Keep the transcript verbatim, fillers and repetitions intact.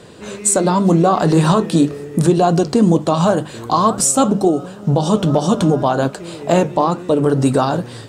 सलामुल्लाह अलैहा की विलादत मुताहर आप सबको बहुत बहुत मुबारक। ए पाक परवरदिगार,